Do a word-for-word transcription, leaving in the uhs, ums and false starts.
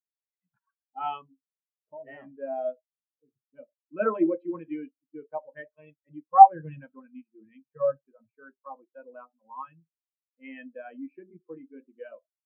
Um, oh, and uh, so literally what you want to do is do a couple head cleanings, and you probably are going to end up going to need to do an ink charge because I'm sure it's probably settled out in the line, and uh, you should be pretty good to go.